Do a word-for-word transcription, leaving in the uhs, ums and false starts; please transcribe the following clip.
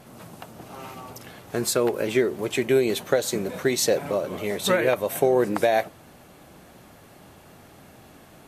And so as you're, what you're doing is pressing the preset button here, so right. You have a forward and back